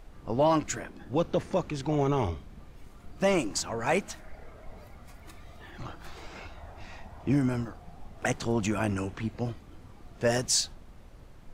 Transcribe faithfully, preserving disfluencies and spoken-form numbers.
A long trip. What the fuck is going on? Things, all right? Look, you remember I told you I know people? Feds?